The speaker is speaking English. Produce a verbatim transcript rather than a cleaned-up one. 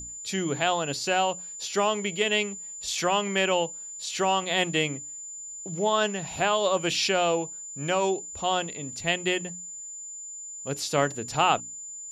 to Hell in a Cell. Strong beginning, strong middle, strong ending. One hell of a show, no pun intended. Let's start at the top.